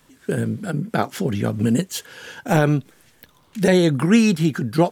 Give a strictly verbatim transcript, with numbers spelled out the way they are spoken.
um, about forty-odd minutes. Um, they agreed he could drop